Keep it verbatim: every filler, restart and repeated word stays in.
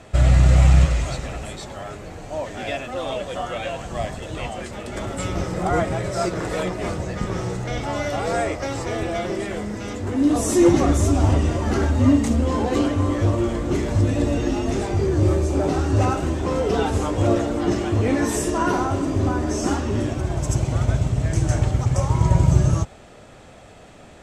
Oh, you got it. All right, nice to see you. All right, when you see this, you know. In a smile, my son.